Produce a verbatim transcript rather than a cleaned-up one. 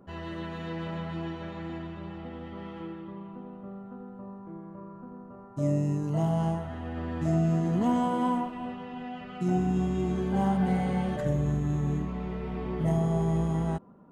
ゆらゆらゆらめく